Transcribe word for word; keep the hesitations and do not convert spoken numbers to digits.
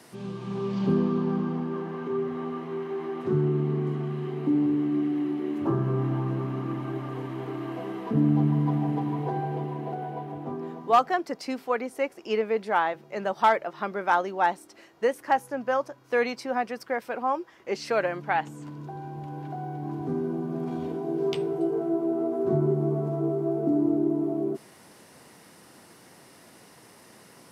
Welcome to two forty-six Edenvid Drive in the heart of Humber Valley West. This custom-built thirty-two hundred square foot home is sure to impress.